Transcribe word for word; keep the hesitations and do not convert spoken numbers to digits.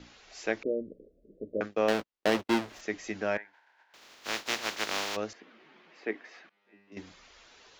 Second September nineteen sixty nine, nineteen hundred hours, six fifteen.